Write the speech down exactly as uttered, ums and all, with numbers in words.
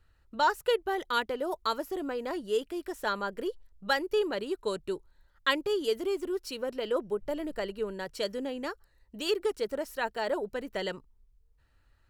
Basketball ఆటలో అవసరమైన ఏకైక సామగ్రి బంతి మరియు కోర్టు, అంటే ఎదురెదురు చివర్లలో బుట్టలను కలిగి ఉన్న చదునైన, దీర్ఘచతురస్రాకార ఉపరితలం.